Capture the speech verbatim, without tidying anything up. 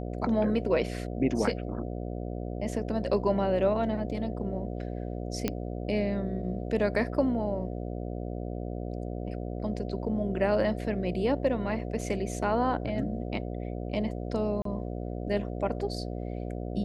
Como un midwife. Midwife. Sí. Exactamente. O comadrona, tienen como. Sí. Eh, pero acá es como. Es, ponte tú como un grado de enfermería, pero más especializada en, en, en esto de los partos.